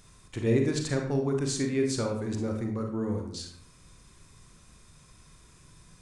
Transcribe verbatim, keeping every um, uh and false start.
Today, this temple with the city itself is nothing but ruins.